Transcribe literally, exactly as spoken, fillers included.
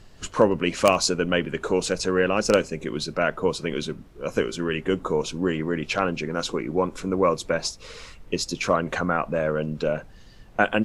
was probably faster than maybe the course setter realised. I don't think it was a bad course. I think it was a I think it was a really good course, really really challenging, and that's what you want from the world's best, is to try and come out there and uh, and